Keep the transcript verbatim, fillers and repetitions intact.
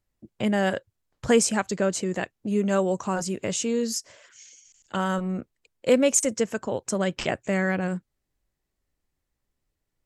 in a place you have to go to that you know will cause you issues, um, it makes it difficult to like get there at a